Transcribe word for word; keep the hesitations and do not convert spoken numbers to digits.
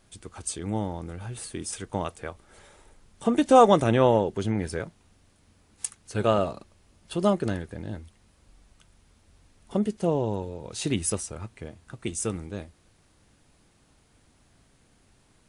또 같이 응원을 할 수 있을 것 같아요. 컴퓨터 학원 다녀보신 분 계세요? 제가 초등학교 다닐 때는 컴퓨터실이 있었어요. 학교에 학교에 있었는데